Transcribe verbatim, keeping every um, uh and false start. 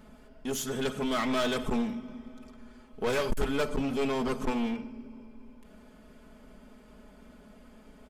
يصلح لكم أعمالكم ويغفر لكم ذنوبكم